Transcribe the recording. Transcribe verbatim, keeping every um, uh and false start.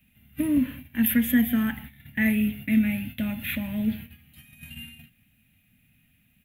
Oh, at first I thought I made my dog fall.